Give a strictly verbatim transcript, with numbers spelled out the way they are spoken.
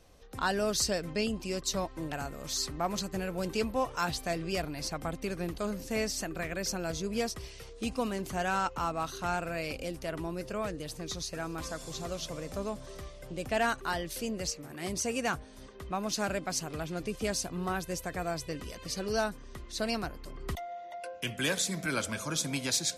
a los veintiocho grados. Vamos a tener buen tiempo hasta el viernes. A partir de entonces regresan las lluvias y comenzará a bajar el termómetro. El descenso será más acusado, sobre todo de cara al fin de semana. Enseguida vamos a repasar las noticias más destacadas del día. Te saluda Sonia Maroto. Emplear siempre las mejores semillas es